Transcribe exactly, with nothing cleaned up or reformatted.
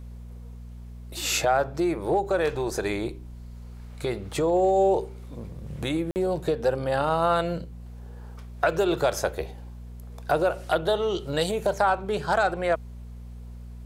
शादी वो करे दूसरी कि जो बीवियों के दरमियान अदल कर सके। अगर अदल नहीं कर सकता आदमी, हर आदमी